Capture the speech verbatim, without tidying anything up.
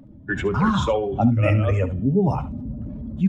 Which was ah, sold. A memory of war. You